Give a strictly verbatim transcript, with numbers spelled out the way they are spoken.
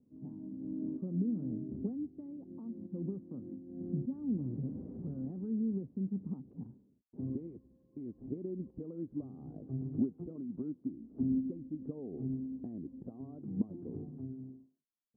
Premiering Wednesday, October first. Download it wherever you listen to podcasts. This is Hidden Killers Live with Tony Bruschi, Stacey Cole, and Todd Michaels.